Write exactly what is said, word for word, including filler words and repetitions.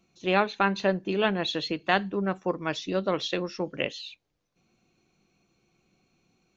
industrials van sentir la necessitat d'una formació dels seus obrers.